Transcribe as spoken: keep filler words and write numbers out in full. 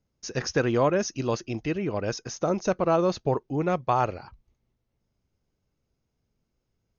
Los exteriores y los interiores están separados por una barra.